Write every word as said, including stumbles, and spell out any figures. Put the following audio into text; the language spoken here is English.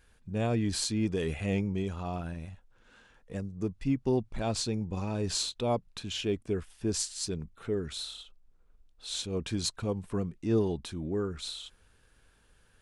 Now you see they hang me high, and the people passing by stop to shake their fists and curse. So 'tis come from ill to worse.